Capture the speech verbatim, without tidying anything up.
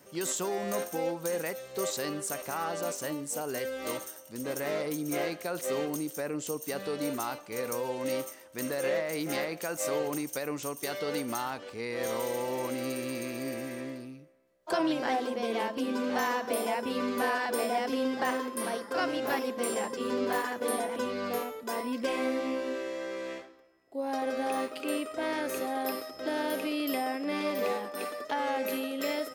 Io sono poveretto, senza casa, senza letto. Venderei i miei calzoni per un sol piatto di maccheroni. Venderei i miei calzoni per un sol piatto di maccheroni. Con mi balli bella bimba, bella bimba, bella bimba. Vai con mi balli bella bimba, bella bimba, balli ben. Guarda chi passa, la villa nera, agile.